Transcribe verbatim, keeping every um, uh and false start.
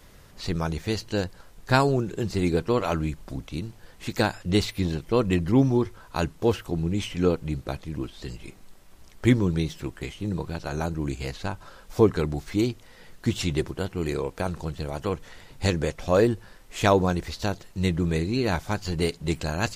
se manifestă ca un înțelegător al lui Putin și ca deschizător de drumuri al postcomuniștilor din Partidul Stângii. Primul ministru creștin-democrat al landului Hesa, Volker Bouffier, cât și deputatul european conservator Herbert Reul și-au manifestat nedumerirea față de declarații